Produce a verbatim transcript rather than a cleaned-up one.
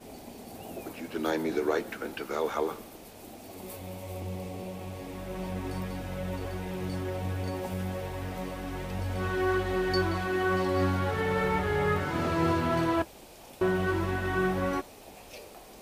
Would you deny me the right to enter Valhalla?